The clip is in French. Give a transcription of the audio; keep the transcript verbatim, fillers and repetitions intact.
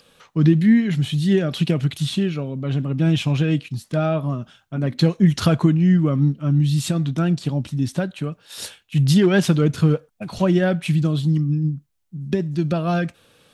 Au début, je me suis dit un truc un peu cliché, genre bah, j'aimerais bien échanger avec une star, un, un acteur ultra connu ou un, un musicien de dingue qui remplit des stades, tu vois. Tu te dis, ouais, ça doit être euh, incroyable, tu vis dans une, une bête de baraque,